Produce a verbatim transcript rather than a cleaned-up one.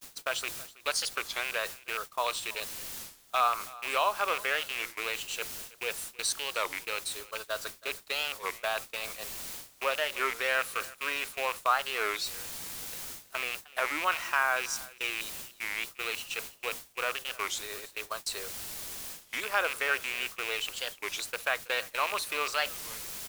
especially, let's just pretend that you're a college student. Um, we all have a very unique relationship with the school that we go to, whether that's a good thing or a bad thing, and whether you're there for three, four, five years, I mean, everyone has a unique relationship with whatever university they went to. You had a very unique relationship, which is the fact that it almost feels like